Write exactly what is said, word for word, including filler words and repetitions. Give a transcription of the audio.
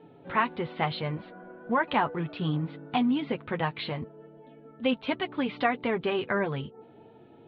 practice sessions, workout routines, and music production. They typically start their day early,